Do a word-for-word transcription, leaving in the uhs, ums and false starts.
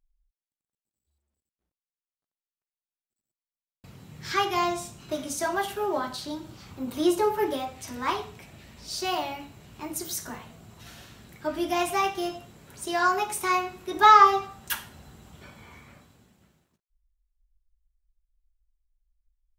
Hi guys, thank you so much for watching, and please don't forget to like, share, and subscribe. Hope you guys like it. See you all next time. Goodbye!